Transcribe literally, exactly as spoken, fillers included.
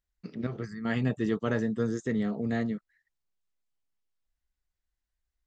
No, pues imagínate, yo para ese entonces tenía un año.